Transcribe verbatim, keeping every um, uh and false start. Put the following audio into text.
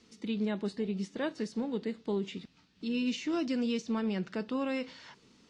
Три дня после регистрации смогут их получить. И еще один есть момент, который